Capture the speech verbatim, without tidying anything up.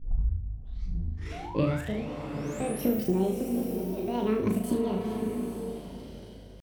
Jeg skal fem tusind af hver gang, og så tænker jeg,